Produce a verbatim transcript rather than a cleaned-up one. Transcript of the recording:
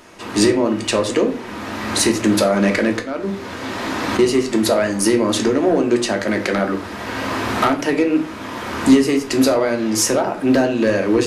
ዜማውን ብቻ ወስደው ሴት ድምጻውያን ያቀነቅናሉ የሴት ድምጻውያን ዜማ ወስደው ደግሞ ወንዶች ያቀነቅናሉ አንተ ግን የሴት ድምጻውያን ስራ እንዳለ